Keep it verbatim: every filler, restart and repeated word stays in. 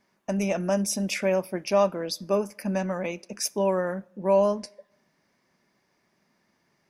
and the Amundsen Trail for Joggers both commemorate explorer Roald